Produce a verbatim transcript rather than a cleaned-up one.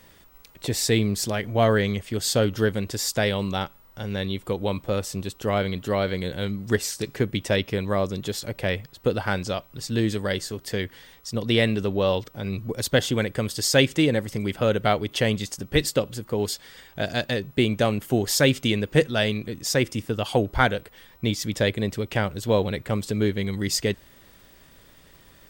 it just seems like worrying if you're so driven to stay on that, and then you've got one person just driving and driving and, and risks that could be taken rather than just, okay, let's put the hands up, let's lose a race or two. It's not the end of the world, and especially when it comes to safety and everything we've heard about with changes to the pit stops, of course, uh, uh, being done for safety in the pit lane, safety for the whole paddock needs to be taken into account as well when it comes to moving and rescheduling.